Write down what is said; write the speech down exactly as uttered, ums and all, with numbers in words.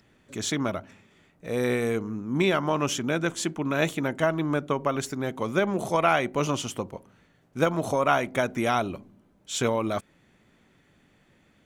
και σήμερα ε, μία μόνο συνέντευξη που να έχει να κάνει με το Παλαιστινιακό. Δεν μου χωράει, πώς να σας το πω, δεν μου χωράει κάτι άλλο σε όλα αυτά.